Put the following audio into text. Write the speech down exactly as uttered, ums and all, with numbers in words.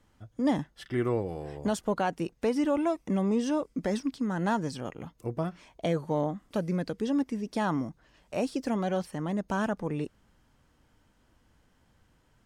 Ναι. Σκληρό. Να σου πω κάτι. Παίζει ρόλο, νομίζω, παίζουν και οι μανάδες ρόλο. Οπα. Εγώ το αντιμετωπίζω με τη δικιά μου. Έχει τρομερό θέμα, είναι πάρα πολύ.